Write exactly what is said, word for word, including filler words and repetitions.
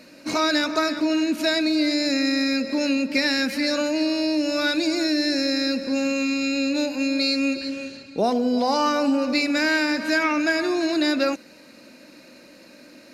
خلقكم فمنكم كافر ومنكم مؤمن والله بما تعملون بصير.